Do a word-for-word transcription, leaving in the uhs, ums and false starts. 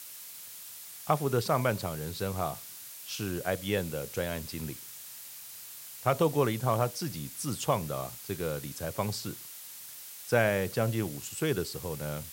哈佛的上半场人生哈是 I B M 的专案经理，他透过了一套他自己自创的、啊、这个理财方式，在将近五十岁的时候呢，